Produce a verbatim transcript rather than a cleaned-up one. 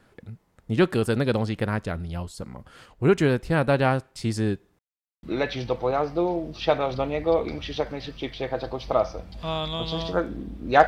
你就隔着那个东西跟他讲你要什么。我就觉得天啊，大家其实 lecisz do pojazdu, wsiadasz do niego i musisz jak najszybciej przejechać jakąś trasę. A, no, Oczywiście no. jak